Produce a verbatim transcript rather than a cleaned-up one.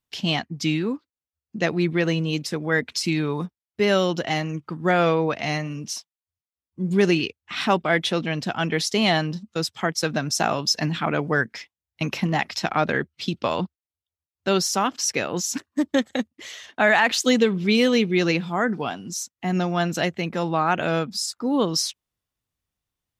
can't do, that we really need to work to build and grow and really help our children to understand those parts of themselves and how to work and connect to other people. Those soft skills are actually the really, really hard ones, and the ones I think a lot of schools